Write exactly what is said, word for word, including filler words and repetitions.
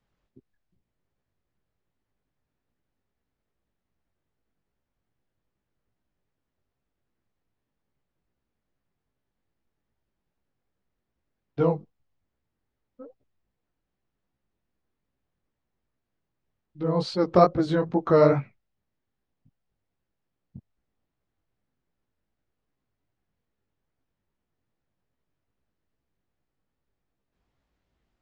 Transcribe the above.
Então, deu um setupzinho pro cara.